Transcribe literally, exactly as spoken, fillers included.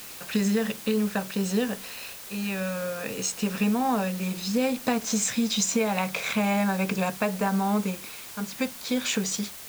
plaisir et nous faire plaisir. Et, euh, et c'était vraiment euh, les vieilles pâtisseries, tu sais, à la crème, avec de la pâte d'amande et un petit peu de kirsch aussi.